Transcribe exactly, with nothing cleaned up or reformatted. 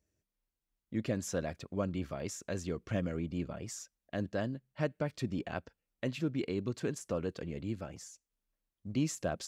You can select one device as your primary device and then head back to the app and you'll be able to install it on your device. These steps